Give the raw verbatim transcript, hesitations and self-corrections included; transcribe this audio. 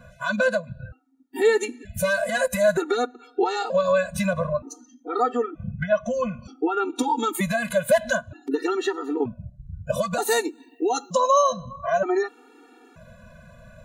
عن بدوي، هي دي. فيأتي هذا الباب ويأتينا بالرد. الرجل بيقول ولم تؤمن في ذلك الفتنة، ده كلام الشافعي في الأم. خد بقى ثاني، والضلال على من